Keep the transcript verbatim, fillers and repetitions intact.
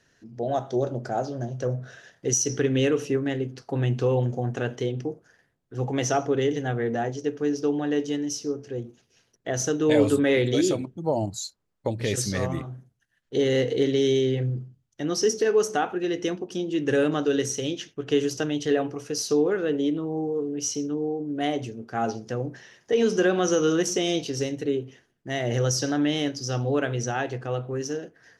bom ator, no caso, né? Então, esse primeiro filme ali que tu comentou, Um Contratempo, eu vou começar por ele, na verdade, e depois dou uma olhadinha nesse outro aí. Essa É, do, os do dois são Merli, muito bons. Como que é deixa eu esse Merli? só. é, ele. Eu não sei se tu ia gostar, porque ele tem um pouquinho de drama adolescente, porque justamente ele é um professor ali no, no ensino médio, no caso. Então, tem os dramas adolescentes entre, né, relacionamentos, amor, amizade, aquela coisa.